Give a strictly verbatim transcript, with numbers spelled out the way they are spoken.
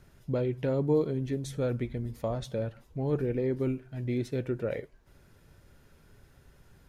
Bi-turbo engines were becoming faster, more reliable and easier to drive.